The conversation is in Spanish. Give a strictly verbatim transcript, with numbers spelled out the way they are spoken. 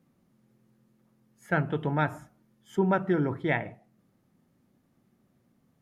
Santo Tomás, Summa Theologiae.